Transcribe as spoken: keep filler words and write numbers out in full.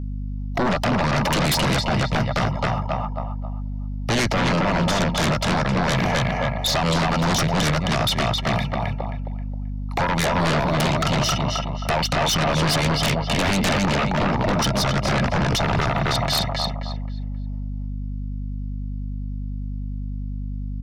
Kuulla kuulla historiasta ja päättää. Pelitalouden on tarttuivat nuoreen, sammuavan musukuivat taas viispään. Korvia huolella liikkuus, taustausilla musiikki ja henkilöillä kuulukukset saavat sen olonsa realisiksi.